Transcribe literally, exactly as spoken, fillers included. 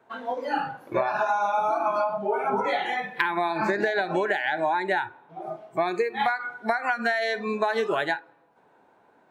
Và à vâng, thế đây là bố đẻ của anh đấy à? Vâng, thế bác bác năm nay bao nhiêu tuổi nhỉ?